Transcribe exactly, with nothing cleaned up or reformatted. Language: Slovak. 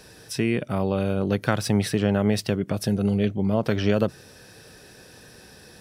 ale lekár si myslí, že je na mieste, aby pacient danú liečbu mal, tak žiada